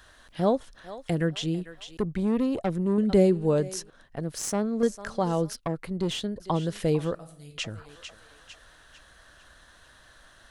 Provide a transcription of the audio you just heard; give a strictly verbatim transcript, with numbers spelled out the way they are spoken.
Health, energy, the beauty of noonday woods and of sunlit clouds are conditioned on the favor of nature.